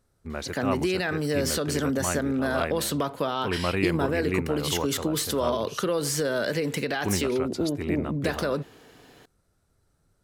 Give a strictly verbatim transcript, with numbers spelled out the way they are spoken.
kandidiram s obzirom da sam osoba koja ima veliko političko iskustvo kroz reintegraciju, dakle od